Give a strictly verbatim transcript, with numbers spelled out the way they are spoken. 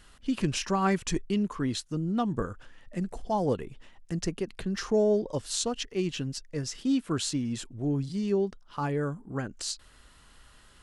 He can strive to increase the number and quality and to get control of such agents as he foresees will yield higher rents.